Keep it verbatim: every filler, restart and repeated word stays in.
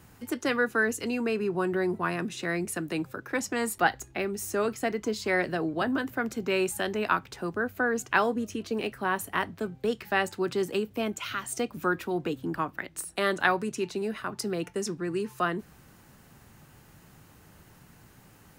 It's September first, and you may be wondering why I'm sharing something for Christmas, but I am so excited to share that one month from today, Sunday, October first, I will be teaching a class at the Bake Fest, which is a fantastic virtual baking conference. And I will be teaching you how to make this really fun